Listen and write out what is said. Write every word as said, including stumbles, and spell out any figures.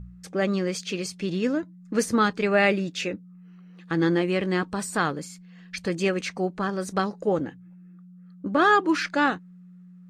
склонилась через перила, высматривая Аличи. Она, наверное, опасалась, что девочка упала с балкона. «Бабушка!»